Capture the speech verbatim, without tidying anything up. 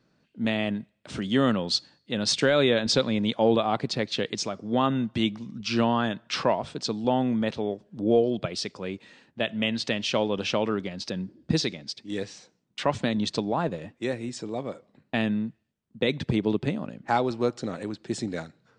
man, for urinals. In Australia, and certainly in the older architecture, it's like one big giant trough. It's a long metal wall, basically, that men stand shoulder to shoulder against and piss against. Yes. Trough man used to lie there. Yeah, he used to love it. And begged people to pee on him. How was work tonight? It was pissing down.